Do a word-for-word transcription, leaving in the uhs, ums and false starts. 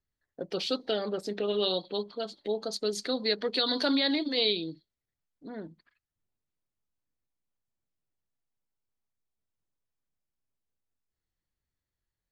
Eu tô chutando, assim, pelas poucas, poucas coisas que eu vi, é porque eu nunca me animei. Hum,